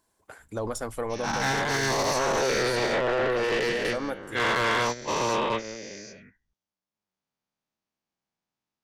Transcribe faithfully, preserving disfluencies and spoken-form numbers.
لو مثلا في رمضان برضه